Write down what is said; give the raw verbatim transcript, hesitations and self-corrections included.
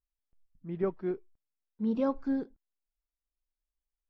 魅力、魅力。